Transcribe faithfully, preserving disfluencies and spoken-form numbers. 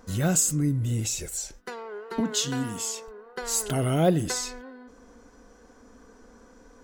Ясный месяц. Учились, старались.